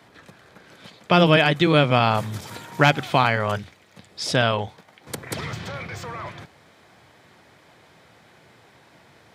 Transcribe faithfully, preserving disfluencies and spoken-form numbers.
By the way, I do have um, rapid fire on, so...